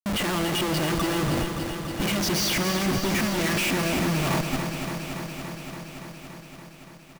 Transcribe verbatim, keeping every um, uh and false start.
challenges are global. It has a strong international involvement.